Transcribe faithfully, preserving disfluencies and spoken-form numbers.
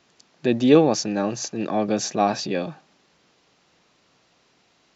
the deal was announced in August last year